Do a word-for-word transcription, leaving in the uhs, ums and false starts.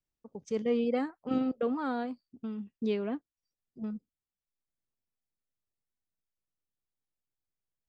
cuộc chia ly đó. Ừ, đúng rồi. Ừ, nhiều lắm. Ừ.